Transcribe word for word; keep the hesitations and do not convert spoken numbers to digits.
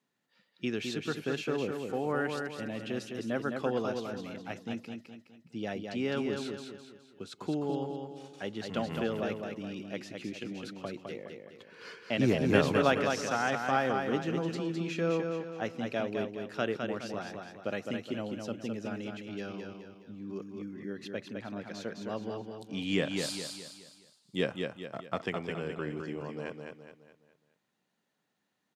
either, either superficial, superficial or forced, or forced and I just, and it, just it never it coalesced, coalesced for me. I think, I think the idea, idea was, was was cool. I just I don't, don't feel like, like the execution was quite there. there. And if yeah, this no, were like a sci-fi original T V show, I think I would cut it more slack. But I think, you know, when something is on H B O, you, you you're expecting kind of like a certain level. Yes. yes. Yeah. Yeah. I think I'm going to agree with you on that.